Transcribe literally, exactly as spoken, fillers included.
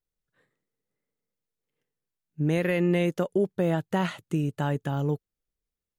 Merenneito upea tähtii taitaa lukea.